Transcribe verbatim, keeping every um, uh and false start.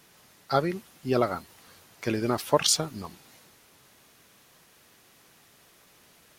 Hàbil i elegant, que li dóna força nom.